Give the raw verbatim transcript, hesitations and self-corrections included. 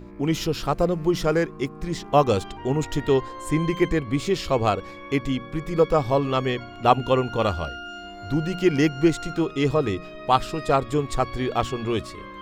উনিশশো সাতানব্বই সালের একত্রিশ আগস্ট অনুষ্ঠিত সিন্ডিকেটের বিশেষ সভার এটি প্রীতিলতা হল নামে নামকরণ করা হয়। দুদিকে লেক বেষ্টিত এ হলে পাঁচশো চার জন ছাত্রীর আসন রয়েছে।